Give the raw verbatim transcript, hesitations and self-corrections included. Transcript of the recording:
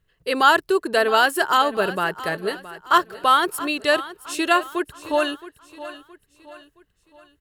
عمارتُک دروازٕ آو برباد کرنہٕ، اکھ پانٛژ میٹر شُراہ فُٹ کھوٚل۔